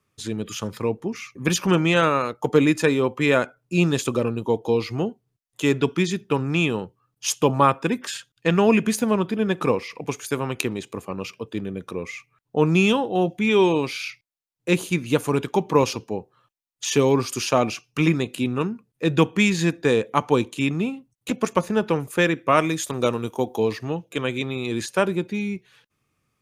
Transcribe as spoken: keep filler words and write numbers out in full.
με τους ανθρώπους. Βρίσκουμε μια κοπελίτσα η οποία είναι στον κανονικό κόσμο και εντοπίζει τον Νίο στο Matrix, ενώ όλοι πίστευαν ότι είναι νεκρός, όπως πιστεύαμε και εμείς προφανώς ότι είναι νεκρός. Ο Νίο, ο οποίος έχει διαφορετικό πρόσωπο σε όλους τους άλλους πλην εκείνον, εντοπίζεται από εκείνη και προσπαθεί να τον φέρει πάλι στον κανονικό κόσμο και να γίνει restart, γιατί